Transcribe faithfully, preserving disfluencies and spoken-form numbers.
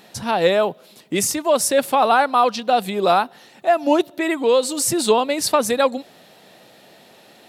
Israel. E se você falar mal de Davi lá, é muito perigoso esses homens fazerem algum